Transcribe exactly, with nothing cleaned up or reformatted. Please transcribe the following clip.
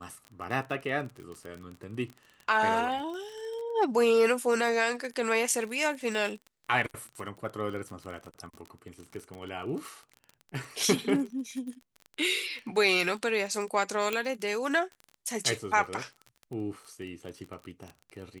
más barata que antes, o sea, no entendí. Pero Ah, bueno, bueno, fue una ganga que no haya servido al final. a ver, fueron cuatro dólares más barata, tampoco piensas que es como la uff. Bueno, pero ya son cuatro dólares de una Eso es salchipapa. verdad. Uf, sí, salchipapita, qué rico.